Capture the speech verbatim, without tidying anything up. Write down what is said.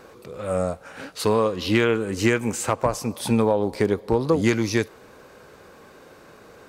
сол жердің сапасын түсініп алу керек болды. елу жеті